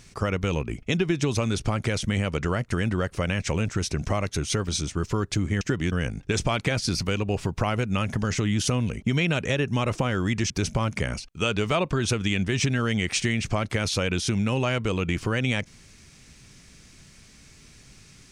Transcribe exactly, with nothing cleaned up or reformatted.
credibility. Individuals on this podcast may have a direct or indirect financial interest in products or services referred to here distributed in. This podcast is available for private, non-commercial use only. You may not edit, modify, or redistribute this podcast. The developers of the Envisioneering Exchange podcast site assume no liability for any act.